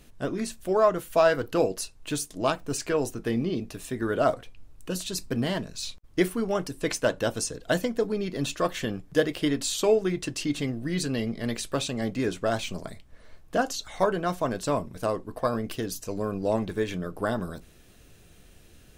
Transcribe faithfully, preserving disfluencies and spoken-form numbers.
At least four out of five adults just lack the skills that they need to figure it out. That's just bananas. If we want to fix that deficit, I think that we need instruction dedicated solely to teaching reasoning and expressing ideas rationally. That's hard enough on its own without requiring kids to learn long division or grammar.